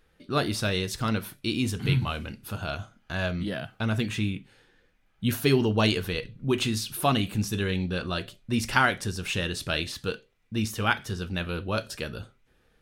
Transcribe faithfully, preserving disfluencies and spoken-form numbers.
like you say, it's kind of, it is a big moment for her. Um, yeah. And I think she, you feel the weight of it, which is funny considering that like these characters have shared a space, but these two actors have never worked together.